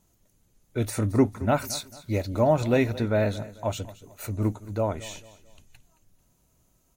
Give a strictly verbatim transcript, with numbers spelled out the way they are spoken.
It ferbrûk nachts heart gâns leger te wêze as it ferbrûk deis.